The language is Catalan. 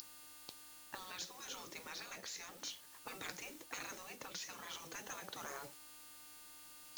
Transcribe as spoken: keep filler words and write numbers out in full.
En les dues últimes eleccions, el partit ha reduït el seu resultat electoral.